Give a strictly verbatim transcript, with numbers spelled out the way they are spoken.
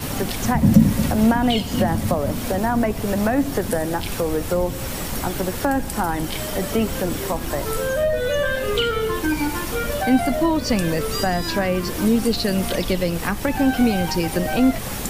to protect and manage their forests. They're now making the most of their natural resource and for the first time a decent profit. In supporting this fair trade, musicians are giving African communities an income